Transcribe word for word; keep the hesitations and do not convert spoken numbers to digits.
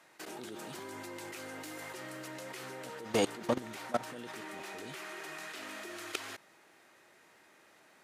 ಈ ರೀತಿ ಮತ್ತೆ ಬ್ಯಾಕ್ ಬಂದು ಬುಕ್ ಮಾರ್ಕ್ನಲ್ಲಿ ಕ್ಲಿಕ್ ಮಾಡ್ಕೊಳ್ಳಿ.